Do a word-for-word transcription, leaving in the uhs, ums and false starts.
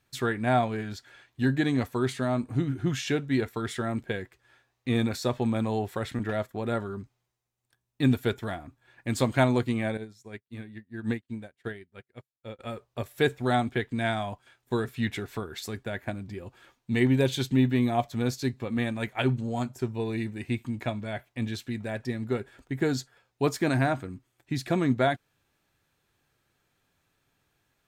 right now is you're getting a first round who who should be a first round pick in a supplemental freshman draft, whatever, in the fifth round. And so I'm kind of looking at it as like, you know, you're, you're making that trade, like a, a, a fifth round pick now for a future first, like that kind of deal. Maybe that's just me being optimistic, but man, like I want to believe that he can come back and just be that damn good, because what's going to happen? He's coming back